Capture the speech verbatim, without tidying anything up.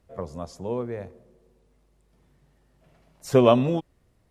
празднословие, целомудрие,